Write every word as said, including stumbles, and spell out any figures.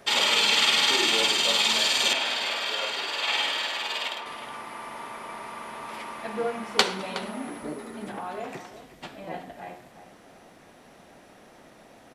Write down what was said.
I'm going to Maine in August, and I